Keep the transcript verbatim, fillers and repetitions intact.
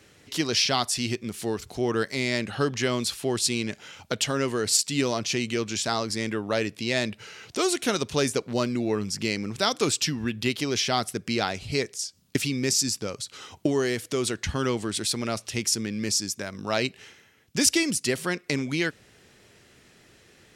ridiculous shots he hit in the fourth quarter, and Herb Jones forcing a turnover, a steal on Shai Gilgeous-Alexander right at the end. Those are kind of the plays that won New Orleans game. And without those two ridiculous shots that B I hits, if he misses those, or if those are turnovers or someone else takes them and misses them, right? This game's different, and we are